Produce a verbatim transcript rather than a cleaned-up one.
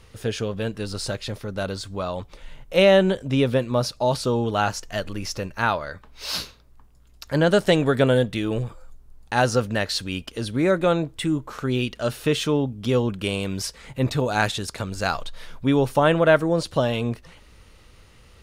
official event, there's a section for that as well. And the event must also last at least an hour. Another thing we're going to do as of next week is we are going to create official guild games until Ashes comes out. We will find what everyone's playing